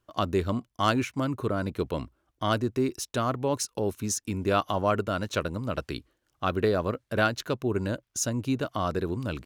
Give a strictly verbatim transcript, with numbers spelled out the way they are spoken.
അദ്ദേഹം ആയുഷ്മാൻ ഖുറാനയ്ക്കൊപ്പം ആദ്യത്തെ star box office India അവാർഡ്ദാന ചടങ്ങും നടത്തി, അവിടെ അവർ രാജ് കപൂറിന് സംഗീത ആദരവും നൽകി.